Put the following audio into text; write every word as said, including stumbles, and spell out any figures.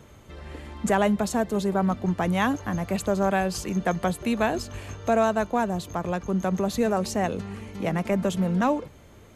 Ja l'any passat us hi vam acompanyar en aquestes hores intempestives, però adequades per la contemplació del cel, i en aquest dos mil nou